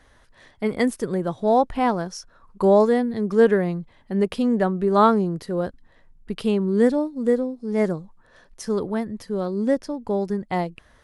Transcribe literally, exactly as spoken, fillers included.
And instantly the whole palace, golden and glittering, and the kingdom belonging to it, became little, little, little, till it went into a little golden egg.